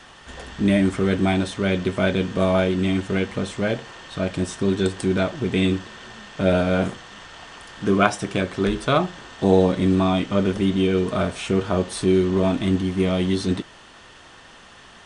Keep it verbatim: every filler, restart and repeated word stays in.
near infrared minus red divided by near infrared plus red. So I can still just do that within uh, the raster calculator, or in my other video I've showed how to run N D V I using the